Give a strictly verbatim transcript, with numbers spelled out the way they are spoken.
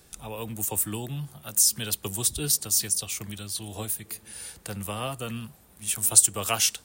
aber irgendwo verflogen. Als mir das bewusst ist, dass es jetzt doch schon wieder so häufig dann war, dann bin ich schon fast überrascht,